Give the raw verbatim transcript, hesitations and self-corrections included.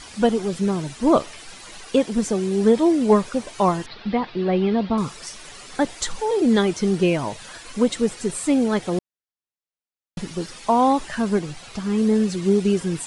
But it was not a book. It was a little work of art that lay in a box, a toy nightingale, which was to sing like a... It was all covered with diamonds, rubies, and